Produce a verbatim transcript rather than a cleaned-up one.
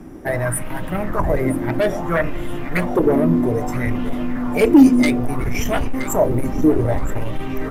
Virus আক্রান্ত হয়ে আঠাশ জন মৃত্যুবরণ করেছেন। এটি একদিনের সর্বোচ্চ মৃত্যুর রেকর্ড।